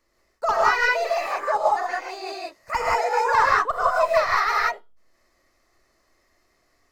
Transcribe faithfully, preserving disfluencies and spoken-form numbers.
ก่อนหน้านี้แค่คือปกติใครจะรู้ล่ะว่าเขาคิดแบบนั้น